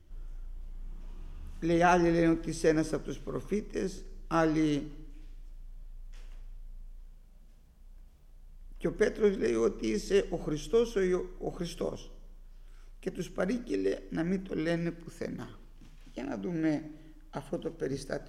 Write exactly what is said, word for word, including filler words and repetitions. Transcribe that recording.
Λέει, άλλοι λένε ότι είσαι ένας από τους προφήτες, άλλοι. Και ο Πέτρος λέει ότι είσαι ο Χριστός, ο, ο Χριστός. Και τους παρήγγειλε να μην το λένε πουθενά. Για να δούμε αυτό το περιστατικό.